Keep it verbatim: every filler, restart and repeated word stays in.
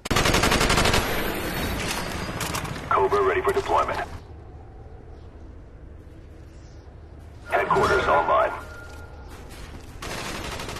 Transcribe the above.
Cobra ready for deployment. Headquarters online.